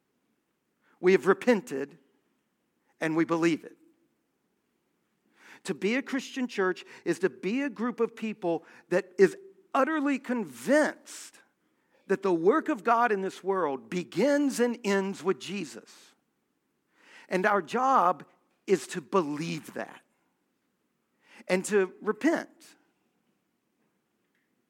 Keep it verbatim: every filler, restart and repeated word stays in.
We have repented, and we believe it. To be a Christian church is to be a group of people that is utterly convinced that the work of God in this world begins and ends with Jesus. And our job is to believe that and to repent.